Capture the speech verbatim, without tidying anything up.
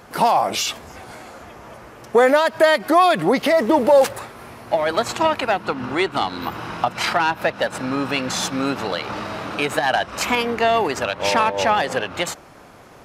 Cars. We're not that good. We can't do both. All right, let's talk about the rhythm of traffic that's moving smoothly. Is that a tango? Is it a cha-cha? Oh. Is it a disco?